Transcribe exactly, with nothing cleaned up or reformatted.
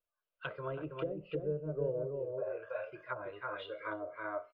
Ac mae ugain llyfr ar ôl i'r ferch allu cael ei haf.